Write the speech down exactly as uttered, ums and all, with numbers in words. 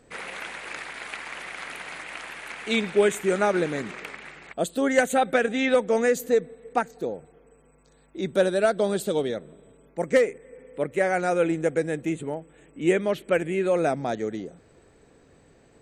Incuestionablemente. Asturias ha perdido con este pacto y perderá con este Gobierno. ¿Por qué? Porque ha ganado el independentismo y hemos perdido la mayoría.